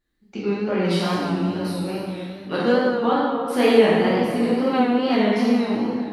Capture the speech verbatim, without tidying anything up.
इतनी कोई परेशानी नहीं है उसमें, मतलब बहुत सही रहता है। इसीलिए तो मैं इतनी एनर्जी में हूँ